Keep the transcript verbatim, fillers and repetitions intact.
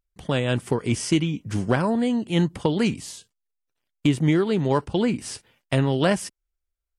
plan for a city drowning in police is merely more police and less